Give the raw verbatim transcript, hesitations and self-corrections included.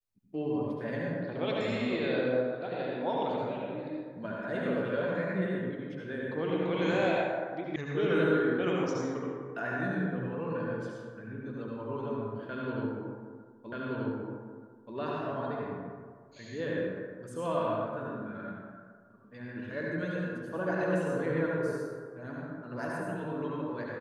اوفر، فاهم؟ خلي بالك دي يعني آه، لا يعني مؤامره، خلي بالك دي يعني. ما ايوه، خلي بالك الحاجات دي هي اللي بتجيب مشاهدات. كل كل ده مين جايبه كل لنا ده ده؟ جايبينه لهم المصريين كلهم. عايزين يدمرونا يا باشا، عايزين يدمرونا ويخلوا خلوا. والله حرام عليهم، اجيال. بس هو عامة يعني الحاجات دي ماشي تتفرج عليها بس لو هي ليها قصة، فاهم؟ انا بحس ان هم كلهم بقوا واحد.